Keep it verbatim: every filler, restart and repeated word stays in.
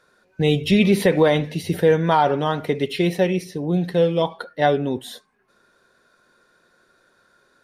Nei giri seguenti si fermarono anche De Cesaris, Winkelhock e Arnoux.